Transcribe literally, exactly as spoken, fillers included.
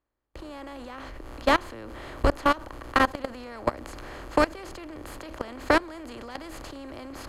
Kiana Yafu with Top Athlete of the Year awards. Fourth-year student Sticklin from Lindsay led his team in